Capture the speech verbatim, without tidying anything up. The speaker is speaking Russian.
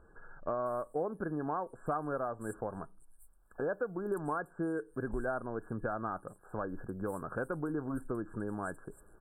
он принимал самые разные формы. Это были матчи регулярного чемпионата в своих регионах, это были выставочные матчи.